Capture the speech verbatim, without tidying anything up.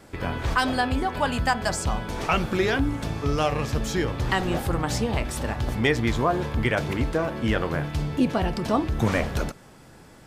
Amb la millor qualitat de so. Ampliant la recepció. Amb informació extra. Més visual, gratuïta i en obert. I per a tothom. Connecta't.